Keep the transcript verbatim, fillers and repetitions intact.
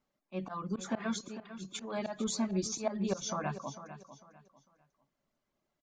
Eta orduz geroztik itsu geratu zen bizialdi osorako.